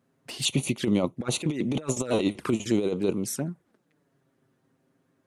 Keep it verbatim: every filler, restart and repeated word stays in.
Hiçbir fikrim yok. Başka bir biraz daha ipucu verebilir misin?